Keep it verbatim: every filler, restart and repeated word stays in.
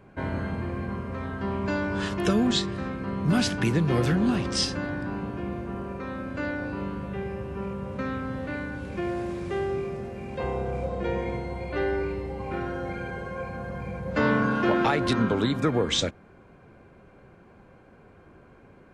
Those must be the Northern Lights. Well, I didn't believe there were such